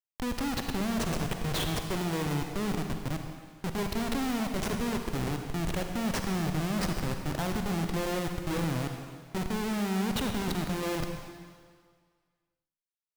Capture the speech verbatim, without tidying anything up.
The attempt to answer such questions similarly impossible is the attempting impossibility in setting aside the musical and out of the material of the owner, including each of these materials